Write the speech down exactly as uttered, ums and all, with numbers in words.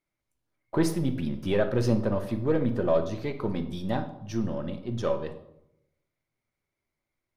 Questi dipinti rappresentano figure mitologiche come Dina, Giunone e Giove.